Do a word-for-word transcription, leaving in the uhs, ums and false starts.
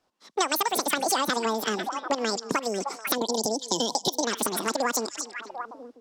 No, my seventy percent is fine, the issue I was having was um, when my plug-in sound would into the T V, uh, it kicked in and out for some reason. I could be watching